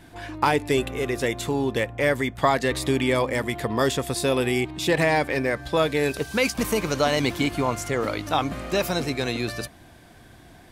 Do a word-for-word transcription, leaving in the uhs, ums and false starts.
I think it is a tool that every project studio, every commercial facility should have in their plugins. It makes me think of a dynamic E Q on steroids. I'm definitely going to use this.